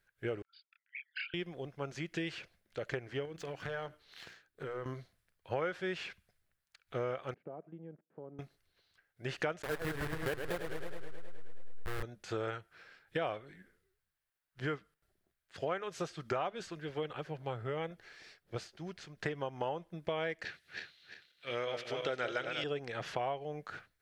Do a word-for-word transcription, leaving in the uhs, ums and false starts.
Ja, du hast geschrieben und man sieht dich, da kennen wir uns auch her, ähm, häufig äh, an Startlinien von nicht ganz alltäglichen Wettbewerben. Und äh, ja, wir freuen uns, dass du da bist und wir wollen einfach mal hören, was du zum Thema Mountainbike äh, aufgrund deiner langjährigen Erfahrung